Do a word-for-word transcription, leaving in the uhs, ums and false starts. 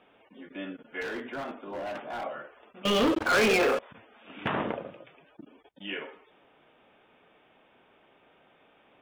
You've been very drunk for the last hour. Me or you? You.